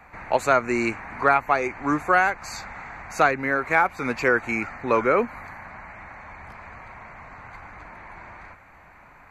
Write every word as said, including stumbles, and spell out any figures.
Also have the graphite roof racks, side mirror caps, and the Cherokee logo.